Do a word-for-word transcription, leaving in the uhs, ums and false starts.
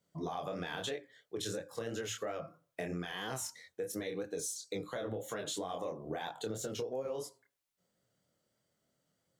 Lava Magic, which is a cleanser, scrub, and mask that's made with this incredible French lava wrapped in essential oils.